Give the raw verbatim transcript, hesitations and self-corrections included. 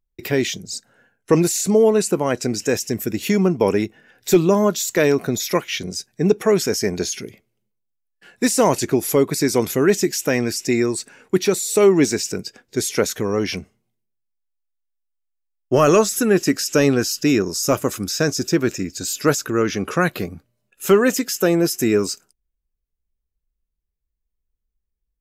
applications, from the smallest of items destined for the human body to large-scale constructions in the process industry. This article focuses on ferritic stainless steels, which are so resistant to stress corrosion. While austenitic stainless steels suffer from sensitivity to stress corrosion cracking, ferritic stainless steels